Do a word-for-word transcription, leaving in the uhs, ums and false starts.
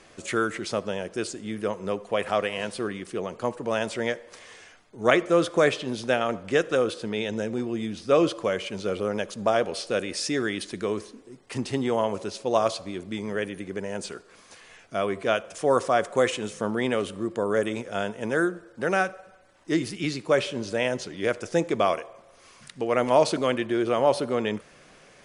the church or something like this that you don't know quite how to answer or you feel uncomfortable answering it, write those questions down, get those to me, and then we will use those questions as our next Bible study series to go th- continue on with this philosophy of being ready to give an answer. Uh, we've got four or five questions from Reno's group already, uh, and they're they're not easy, easy questions to answer. You have to think about it. But what I'm also going to do is I'm also going to